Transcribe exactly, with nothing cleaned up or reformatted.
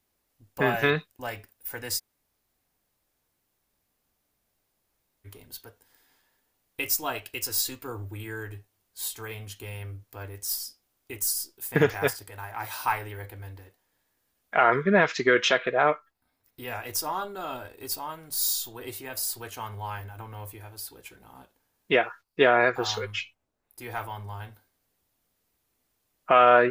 but mm-hmm. like for this games, but it's like it's a super weird, strange game, but it's it's fantastic, and I, I highly recommend it. I'm gonna have to go check it out. Yeah, it's on uh, it's on Switch. If you have Switch Online, I don't know if you have a Switch or not. Yeah, yeah, I have a um, Switch. Do you have online? Uh,